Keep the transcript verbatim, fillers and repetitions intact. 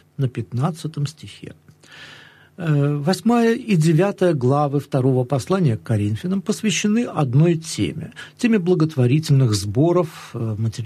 на пятнадцатом стихе. Восьмая и девятая главы второго послания к Коринфянам посвящены одной теме – теме благотворительных сборов, материальных